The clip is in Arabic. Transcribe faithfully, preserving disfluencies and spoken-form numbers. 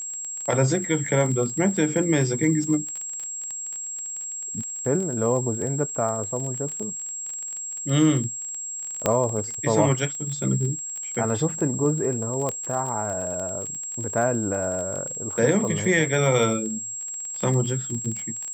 على ذكر الكلام ده، سمعت فيلم ذا كينجز مان؟ فيلم اللي هو جزئين ده بتاع صامويل جاكسون. امم اه بس في طبعا. سامويل جاكسون في السنة كده، مش انا فاكر. شفت الجزء اللي هو بتاع بتاع ال- تقريبا الخطة ما كانش اللي فيه يا هي. جدع سامويل جاكسون، ما كانش فيه.